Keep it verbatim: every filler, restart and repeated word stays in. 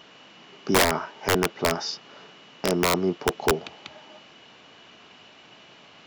Bia, Hansaplast and Mamy Poko